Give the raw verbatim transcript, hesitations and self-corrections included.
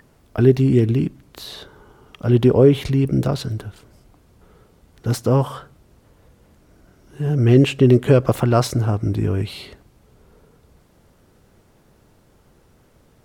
Alle, die ihr liebt, alle, die euch lieben, da sein dürfen. Lasst auch ja, Menschen, die den Körper verlassen haben, die euch